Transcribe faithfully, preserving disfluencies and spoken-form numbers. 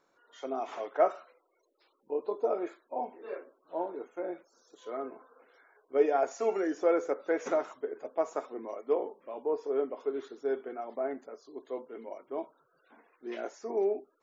שנה אחר כך, באותו תאריך. או, או, יפה, זה שלנו. ויעשו בני ישראל את הפסח, את הפסח במועדו, ב-ארבעה עשר יום בחודש הזה בין ארבעים תעשו אותו במועדו, ויעשו